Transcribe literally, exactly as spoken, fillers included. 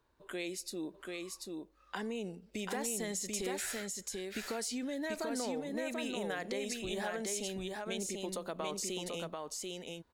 grace to grace to I mean be that I mean, sensitive be that sensitive because you may never know you may maybe never know. in our days maybe we haven't days, seen we haven't many seen people talk about seeing talk about seeing